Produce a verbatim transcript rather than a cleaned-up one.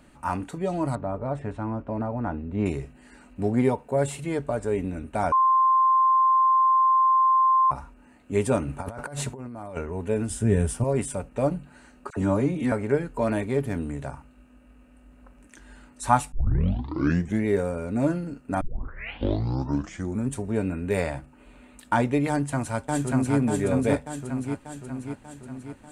암투병을 하다가 세상을 떠나고 난 뒤 무기력과 시리에 빠져 있는 딸, 예전 바닷가 시골 마을 로덴스에서 있었던 그녀의 이야기를 꺼내게 됩니다. 사십 는 남자를 키우는 주부였는데 아이들이 한창 사춘기 무렵에